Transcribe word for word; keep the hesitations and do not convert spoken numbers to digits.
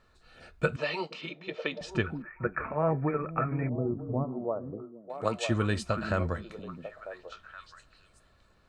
But then keep your feet still. The car will only move one way once you release that handbrake.